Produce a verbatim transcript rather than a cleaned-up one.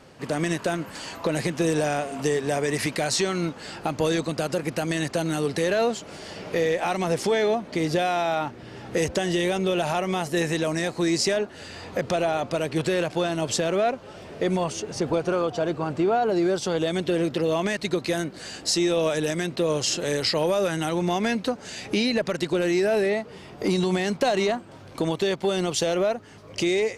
Que también están con la gente de la, de la verificación, han podido constatar que también están adulterados. Eh, armas de fuego, que ya están llegando las armas desde la unidad judicial eh, para, para que ustedes las puedan observar. Hemos secuestrado chalecos antibalas, diversos elementos electrodomésticos que han sido elementos eh, robados en algún momento, y la particularidad de indumentaria, como ustedes pueden observar, que